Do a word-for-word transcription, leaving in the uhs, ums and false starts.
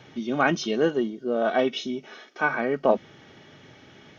已经完结了的一个 I P， 它还是保